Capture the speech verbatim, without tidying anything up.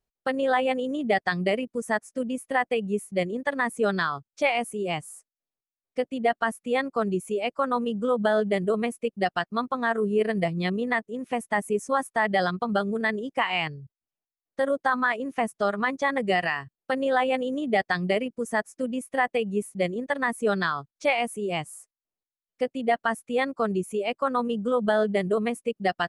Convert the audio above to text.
Penilaian ini datang dari Pusat Studi Strategis dan Internasional, C S I S. Ketidakpastian kondisi ekonomi global dan domestik dapat mempengaruhi rendahnya minat investasi swasta dalam pembangunan I K N, terutama investor mancanegara. Penilaian ini datang dari Pusat Studi Strategis dan Internasional, C S I S. Ketidakpastian kondisi ekonomi global dan domestik dapat